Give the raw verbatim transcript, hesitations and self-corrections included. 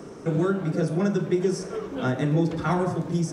work because one of the biggest uh, and most powerful pieces